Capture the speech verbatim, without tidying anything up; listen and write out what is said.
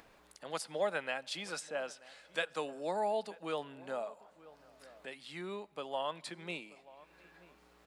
And what's more than that, Jesus says that the world will know that you belong to me